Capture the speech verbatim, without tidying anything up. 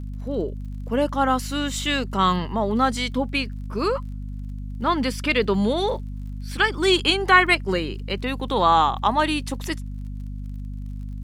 ほう、これから数週間、まあ、同じトピックなんですけれども slightly indirectly えということはあまり直接